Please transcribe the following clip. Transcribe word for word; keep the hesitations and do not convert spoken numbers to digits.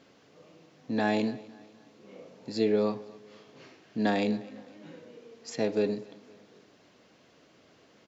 nine zero nine seven